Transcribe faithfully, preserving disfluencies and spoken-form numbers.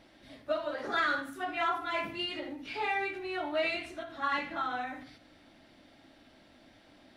But when the clown swept me off my feet and carried me away to the pie car,